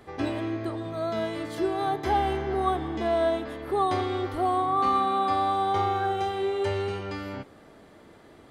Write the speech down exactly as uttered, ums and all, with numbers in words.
Nguyện tụng ngợi Chúa thánh muôn đời không thôi.